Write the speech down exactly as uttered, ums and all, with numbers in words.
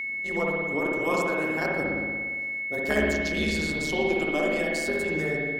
What, what it was that had happened. They came to Jesus and saw the demoniac sitting there